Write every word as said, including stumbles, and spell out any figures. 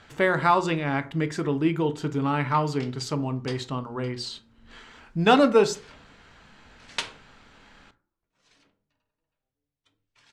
Fair Housing Act makes it illegal to deny housing to someone based on race. None of this...